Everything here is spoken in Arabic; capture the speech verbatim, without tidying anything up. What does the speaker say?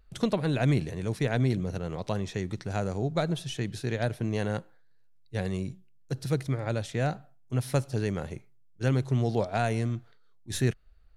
تكون طبعا العميل، يعني لو في عميل مثلا وعطاني شيء وقلت له هذا هو، بعد نفس الشيء بيصير يعرف اني انا يعني اتفقت معه على اشياء ونفذتها زي ما هي، بدل ما يكون موضوع عايم ويصير